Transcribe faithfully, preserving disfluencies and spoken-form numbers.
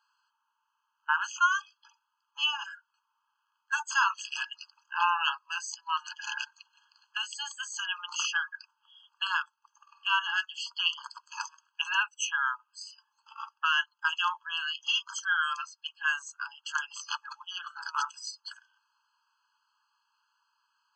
Amazon? Yeah. That sounds good. Uh, let's want that. This is the cinnamon sugar. Now, you gotta understand, I love churros, but I don't really eat churros because I try to stay away from most.